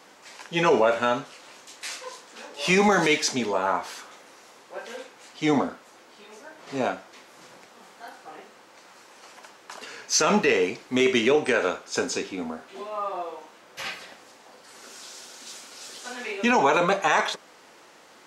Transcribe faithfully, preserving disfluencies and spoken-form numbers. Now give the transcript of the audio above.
You know what, hon? Humor makes me laugh. What does? Humor. Humor? Yeah. That's funny. Someday, maybe you'll get a sense of humor. Whoa. You know what? I'm actually...